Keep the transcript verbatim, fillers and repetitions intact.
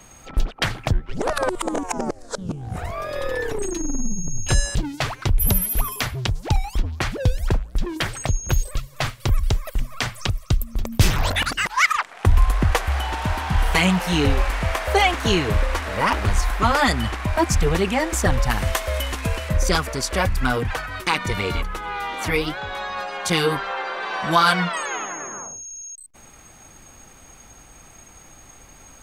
Thank you. Thank you. That was fun. Let's do it again sometime. Self-destruct mode activated. Three, two, one.